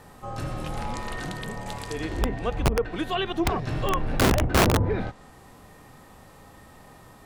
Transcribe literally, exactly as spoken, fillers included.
तेरी इतनी हिम्मत कि तूने पुलिस वाले पे थूका?